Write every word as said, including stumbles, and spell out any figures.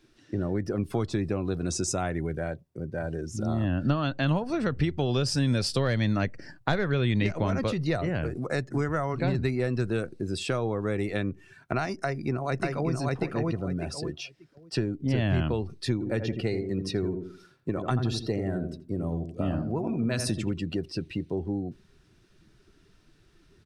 you know, we unfortunately don't live in a society where that where that is. Um, yeah, no, and hopefully for people listening to this story, I mean, like, I have a really unique yeah, one. Why don't but, you, yeah, yeah. At, we're out near the end of the the show already, and and I, I you know, I think I, always you know, I think always give a message to, to yeah. people to educate and to, you know, understand, you know, yeah. um, what message would you give to people who